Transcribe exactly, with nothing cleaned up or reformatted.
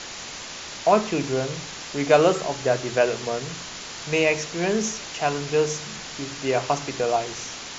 All children, regardless of their development, may experience challenges if they are hospitalized.